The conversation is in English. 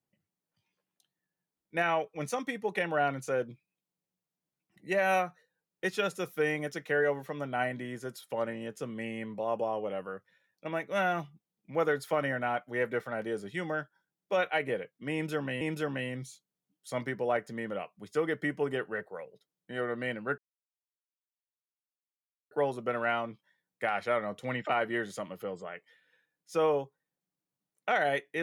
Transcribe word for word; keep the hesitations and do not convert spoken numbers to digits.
Now, when some people came around and said, yeah, it's just a thing. It's a carryover from the nineties. It's funny. It's a meme, blah, blah, whatever. I'm like, well, whether it's funny or not, we have different ideas of humor, but I get it. Memes are memes are memes. Some people like to meme it up. We still get people to get rickrolled. You know what I mean? And Rick rolls have been around, gosh, I don't know, twenty-five years or something, it feels like. So, all right. It